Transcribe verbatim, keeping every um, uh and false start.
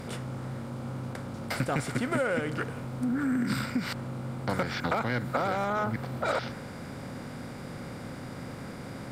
Putain, c'est qui bug. Non mais c'est incroyable. Ah, ah.